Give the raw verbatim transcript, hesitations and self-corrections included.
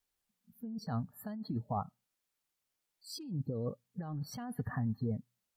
分享三句话：信德让瞎子看见，